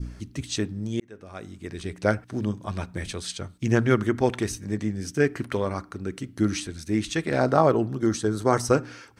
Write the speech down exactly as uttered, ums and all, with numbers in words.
gittikçe niye de daha iyi gelecekler, bunu anlatmaya çalışacağım. İnanıyorum ki podcast'i dinlediğinizde kriptolar hakkındaki görüşleriniz değişecek. Eğer daha var olumlu görüşleriniz varsa